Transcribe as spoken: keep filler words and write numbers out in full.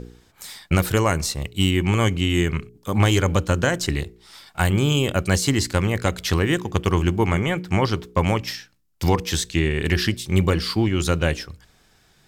на фрилансе. И многие мои работодатели, они относились ко мне как к человеку, который в любой момент может помочь творчески решить небольшую задачу.